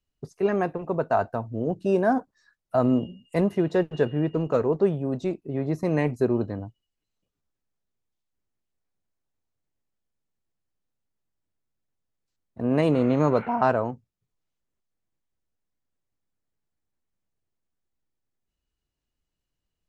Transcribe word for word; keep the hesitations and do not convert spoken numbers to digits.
उसके लिए मैं तुमको बताता हूँ कि ना इन फ्यूचर जब भी तुम करो तो यूजी यूजीसी नेट जरूर देना। नहीं नहीं नहीं, मैं बता रहा हूँ।